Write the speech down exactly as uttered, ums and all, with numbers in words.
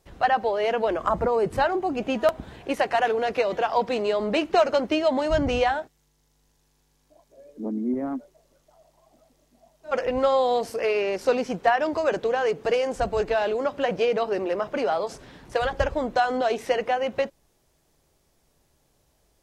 para poder, bueno, aprovechar un poquitito y sacar alguna que otra opinión. Víctor, contigo, muy buen día. Buen día. Nos eh, solicitaron cobertura de prensa porque algunos playeros de emblemas privados se van a estar juntando ahí cerca de Pet